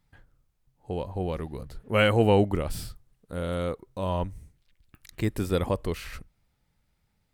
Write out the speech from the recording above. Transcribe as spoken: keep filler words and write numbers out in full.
hova, hova rugod? Vagy hova ugrasz? A kétezer-hatos